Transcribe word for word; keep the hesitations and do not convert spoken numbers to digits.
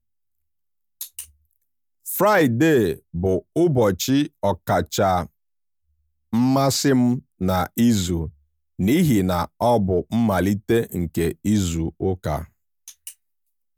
Fraịde bụ ụbọchị ọkacha mmasị m n'izu n'ihi na ọ bụ mmalite nke izu ụka.